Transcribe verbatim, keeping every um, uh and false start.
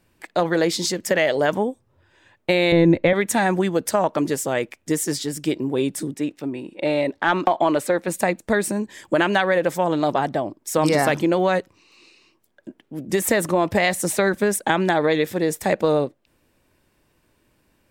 a relationship to that level. And every time we would talk, I'm just like, this is just getting way too deep for me. And I'm on a surface type person. When I'm not ready to fall in love, I don't. So I'm yeah. just like, you know what? This has gone past the surface. I'm not ready for this type of